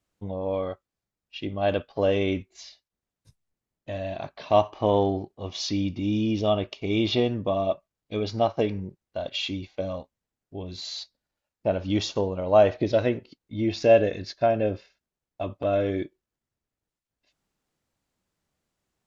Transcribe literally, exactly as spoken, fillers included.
or she might have played uh, a couple of C Ds on occasion, but it was nothing that she felt was kind of useful in her life. Because I think you said it, it's kind of about